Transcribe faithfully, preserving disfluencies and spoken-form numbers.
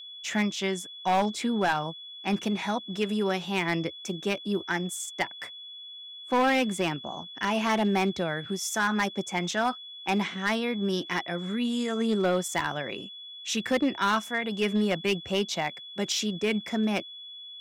trenches all too well and can help give you a hand to get you unstuck. For example, I had a mentor who saw my potential and hired me at a really low salary. She couldn't offer to give me a big paycheck, but she did commit